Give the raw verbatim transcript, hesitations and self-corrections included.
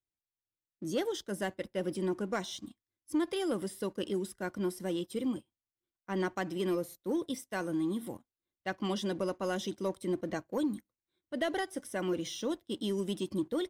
Девушка, запертая в одинокой башне, смотрела в высокое и узкое окно своей тюрьмы. Она подвинула стул и встала на него. Так можно было положить локти на подоконник, подобраться к самой решетке и увидеть не только